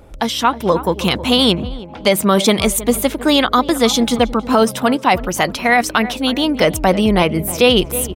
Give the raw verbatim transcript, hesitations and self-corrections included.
a Shop Local campaign. This motion is specifically in opposition to the proposed twenty-five percent tariffs on Canadian goods by the United States.